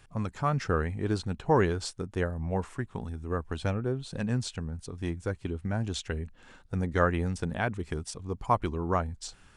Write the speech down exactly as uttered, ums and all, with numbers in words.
On the contrary, it is notorious that they are more frequently the representatives and instruments of the executive magistrate than the guardians and advocates of the popular rights.